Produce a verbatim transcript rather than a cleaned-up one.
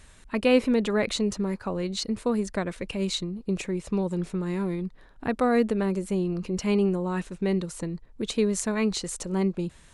I gave him a direction to my college, and for his gratification, in truth more than for my own, I borrowed the magazine containing the Life of Mendelssohn, which he was so anxious to lend me.